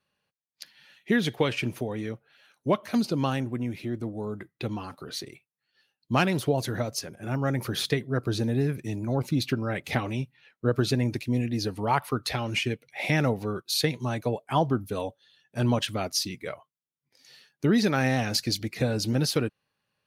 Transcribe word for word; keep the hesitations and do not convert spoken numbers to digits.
Here's a question for you. What comes to mind when you hear the word democracy? My name's Walter Hudson, and I'm running for state representative in northeastern Wright County, representing the communities of Rockford Township, Hanover, Saint Michael, Albertville, and much of Otsego. The reason I ask is because Minnesota